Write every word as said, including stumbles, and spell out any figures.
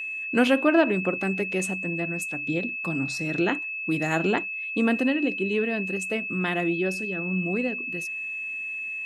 Nos recuerda lo importante que es atender nuestra piel, conocerla, cuidarla y mantener el equilibrio entre este maravilloso y aún muy de- des-